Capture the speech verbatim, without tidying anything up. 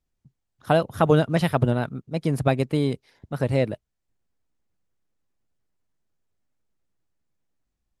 เขาเรียกคาโบนาไม่ใช่คาโบนาร่าไม่กินสปาเกตตี้มะเขือเทศเลย